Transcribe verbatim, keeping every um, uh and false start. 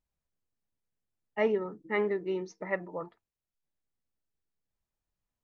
ايوه، هانجر جيمز بحبه برضه.